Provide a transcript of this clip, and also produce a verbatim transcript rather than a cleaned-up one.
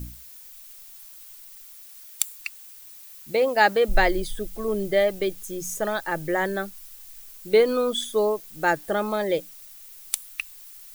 Benga be bali suklu nde beti sran ablana. Benun so batraman le.